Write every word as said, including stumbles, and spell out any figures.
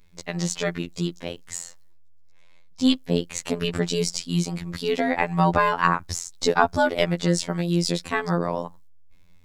and distribute deepfakes. Deepfakes can be produced using computer and mobile apps to upload images from a user's camera roll.